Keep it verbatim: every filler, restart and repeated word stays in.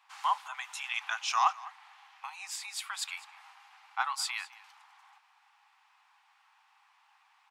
Well, M eighteen ain't that shot. Well, he's, he's frisky. I don't see it.